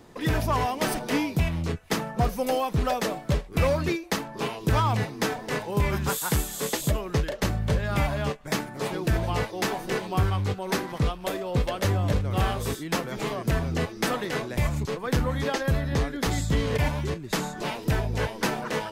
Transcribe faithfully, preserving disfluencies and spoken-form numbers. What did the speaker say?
Lino fawanga seki Malfongo wa kulaga Loli Kam Loli Ea ea Se uma Ogo fumanga Kuma loli makama yo Vania Gas Ina Loli Vai loli da